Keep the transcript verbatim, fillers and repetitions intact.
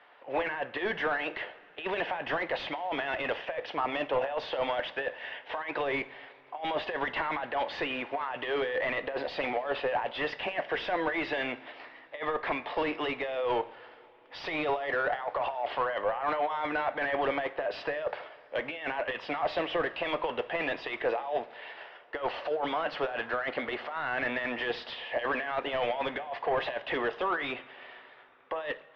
when I do drink, even if I drink a small amount, it affects my mental health so much that, frankly, almost every time I don't see why I do it and it doesn't seem worth it. I just can't, for some reason, ever completely go, see you later, alcohol forever. I don't know why I've not been able to make that step. Again, I, it's not some sort of chemical dependency, because I'll go four months without a drink and be fine, and then just every now and then, you know, on the golf course have two or three. But